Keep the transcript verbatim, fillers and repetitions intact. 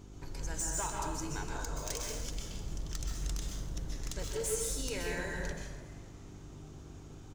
because I stopped using my Polaroid. But this here